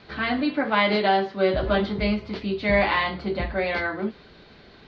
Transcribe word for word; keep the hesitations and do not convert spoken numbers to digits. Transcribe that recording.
kindly provided us with a bunch of things to feature and to decorate our room.